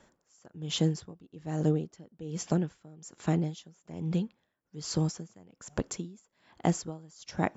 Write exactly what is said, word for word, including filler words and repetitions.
Submissions will be evaluated based on a firm's financial standing, resources and expertise, as well as track